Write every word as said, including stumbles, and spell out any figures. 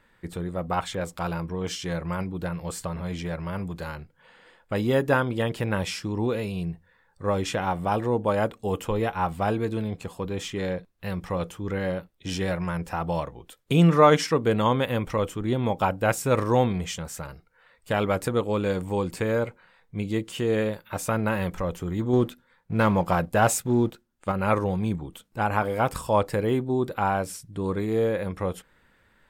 و بخشی از قلمروش ژرمن بودن، استانهای ژرمن بودن و یه عده میگن که نه، شروع این رایش اول رو باید اوتوی اول بدونیم که خودش یه امپراتور ژرمن تبار بود. این رایش رو به نام امپراتوری مقدس روم میشناسن که البته به قول ولتر میگه که اصلا نه امپراتوری بود، نه مقدس بود و نه رومی بود. در حقیقت خاطره‌ای بود از دوره امپراتوری